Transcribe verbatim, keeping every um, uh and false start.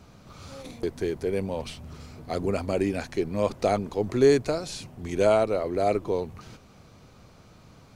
Este, tenemos algunas marinas que no están completas, mirar, hablar con